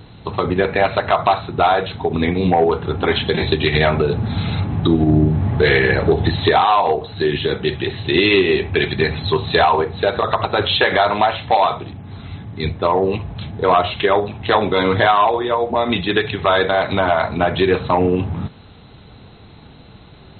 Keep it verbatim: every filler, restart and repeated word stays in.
Sua família tem essa capacidade, como nenhuma outra transferência de renda do é, oficial, seja B P C, Previdência Social, etcétera, a capacidade de chegar no mais pobre. Então, eu acho que é um, que é um ganho real e é uma medida que vai na, na, na direção